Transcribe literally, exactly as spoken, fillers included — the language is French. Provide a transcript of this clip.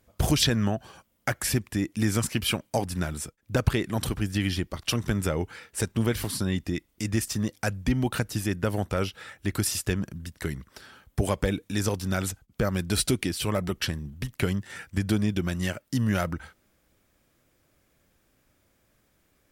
prochainement accepter les inscriptions ordinals. D'après l'entreprise dirigée par Changpeng Zhao, cette nouvelle fonctionnalité est destinée à démocratiser davantage l'écosystème Bitcoin. Pour rappel, les ordinals permettent de stocker sur la blockchain Bitcoin des données de manière immuable,